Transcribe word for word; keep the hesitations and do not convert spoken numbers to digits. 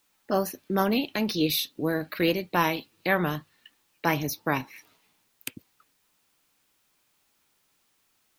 Both Moni and Gish were created by Irma by his breath.